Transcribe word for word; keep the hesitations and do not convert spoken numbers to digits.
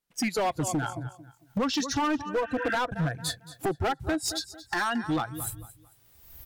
His office now, where she's trying to work up an appetite for breakfast and life.